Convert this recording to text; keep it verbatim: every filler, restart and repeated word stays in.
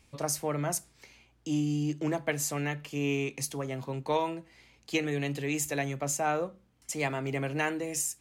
otras formas. Y una persona que estuvo allá en Hong Kong, quien me dio una entrevista el año pasado, se llama Miriam Hernández,